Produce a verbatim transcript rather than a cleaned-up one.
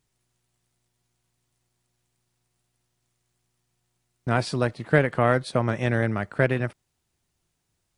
Now I selected credit card, so I'm going to enter in my credit information.